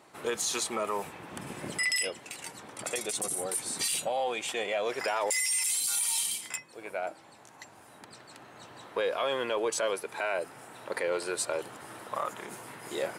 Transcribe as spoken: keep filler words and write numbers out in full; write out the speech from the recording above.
It's just metal. Yep. I think this one works. Holy shit, yeah, look at that one. Look at that. Wait, I don't even know which side was the pad. Okay, it was this side. Wow, dude. Yeah.